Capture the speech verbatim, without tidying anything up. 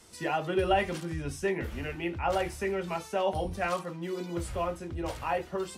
See, I really like him because he's a singer, you know what I mean? I like singers myself, hometown from Newton, Wisconsin. You know, I personally